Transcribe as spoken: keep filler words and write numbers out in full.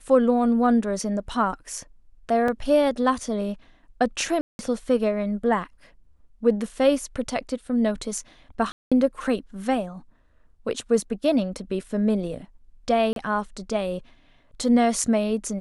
forlorn wanderers in the parks, there appeared latterly a trim little figure in black, with the face protected from notice behind a crape veil, which was beginning to be familiar, day after day, to nursemaids and